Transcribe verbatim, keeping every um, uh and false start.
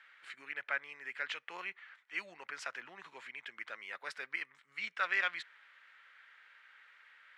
figurine panini dei calciatori, e uno, pensate, è l'unico che ho finito in vita mia. Questa è vita vera vis-